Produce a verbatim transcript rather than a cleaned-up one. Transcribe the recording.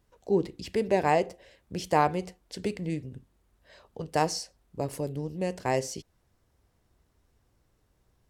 Gut, ich bin bereit, mich damit zu begnügen. Und das war vor nunmehr dreißig